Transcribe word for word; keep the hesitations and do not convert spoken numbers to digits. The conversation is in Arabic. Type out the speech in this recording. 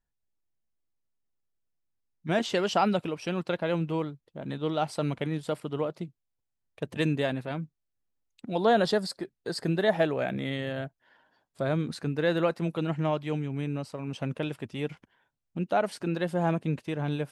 ماشي يا باشا، عندك الاوبشنين اللي قلت لك عليهم دول، يعني دول احسن مكانين يسافروا دلوقتي كترند يعني، فاهم؟ والله انا شايف اسك... اسكندريه حلوه يعني، فاهم؟ اسكندريه دلوقتي ممكن نروح نقعد يوم يومين مثلا، مش هنكلف كتير. وانت عارف اسكندريه فيها اماكن كتير هنلف.